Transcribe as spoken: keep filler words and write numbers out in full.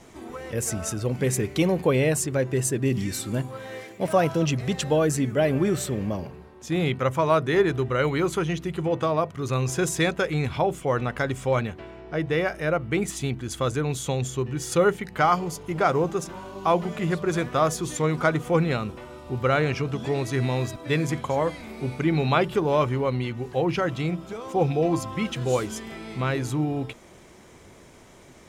É assim, vocês vão perceber. Quem não conhece vai perceber isso, né? Vamos falar então de Beach Boys e Brian Wilson, Mal. Sim, e para falar dele, do Brian Wilson, a gente tem que voltar lá para os anos sessenta, em Halford, na Califórnia. A ideia era bem simples, fazer um som sobre surf, carros e garotas, algo que representasse o sonho californiano. O Brian, junto com os irmãos Dennis e Carl, o primo Mike Love e o amigo Al Jardine, formou os Beach Boys, mas o